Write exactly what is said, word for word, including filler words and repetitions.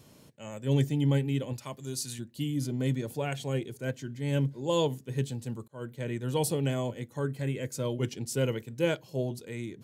Uh, the only thing you might need on top of this is your keys and maybe a flashlight if that's your jam. Love the Hitch and Timber Card Caddy. There's also now a Card Caddy X L, which instead of a cadet holds a